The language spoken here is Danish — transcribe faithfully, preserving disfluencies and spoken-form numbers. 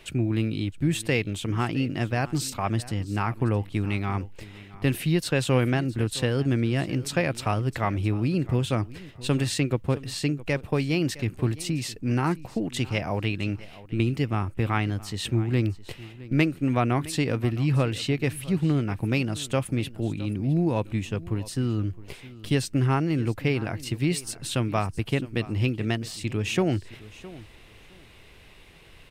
smugling i bystaten, som har en af verdens strammeste narkolovgivninger. Den fireogtres-årige mand blev taget med mere end treogtredive gram heroin på sig, som det singaporianske politis narkotikaafdeling mente var beregnet til smugling. Mængden var nok til at vedligeholde ca. fire hundrede narkomaners stofmisbrug i en uge, oplyser politiet. Kirsten Han, en lokal aktivist, som var bekendt med den hængte mands situation,